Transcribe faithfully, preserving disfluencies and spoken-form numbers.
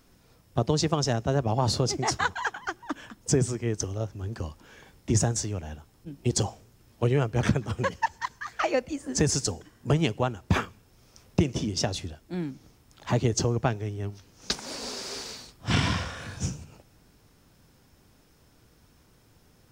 把东西放下，大家把话说清楚。这次可以走到门口，第三次又来了，嗯、你走，我永远不要看到你。还有第四次，这次走，门也关了，砰，电梯也下去了，嗯，还可以抽个半根烟。